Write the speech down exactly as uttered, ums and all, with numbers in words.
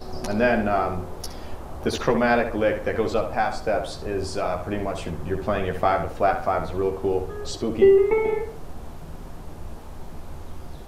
And then um, this chromatic lick that goes up half steps is uh, pretty much you're, you're playing your five, the flat five is real cool, spooky.